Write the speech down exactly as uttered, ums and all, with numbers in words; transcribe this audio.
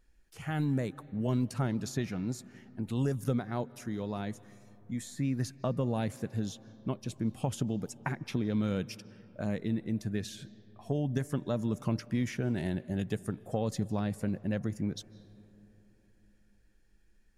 can make one-time decisions and live them out through your life, you see this other life that has not just been possible, but actually emerged uh, in, into this whole different level of contribution and, and a different quality of life and, and everything that's